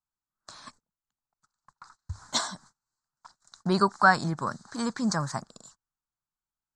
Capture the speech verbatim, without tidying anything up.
미국과 일본, 필리핀 정상이